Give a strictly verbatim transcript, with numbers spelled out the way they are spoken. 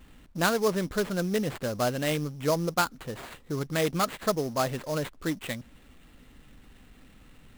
Now there was in prison a minister by the name of John the Baptist, who had made much trouble by his honest preaching.